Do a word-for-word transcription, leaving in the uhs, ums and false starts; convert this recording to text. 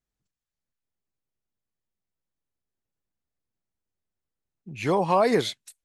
Yo, hayır.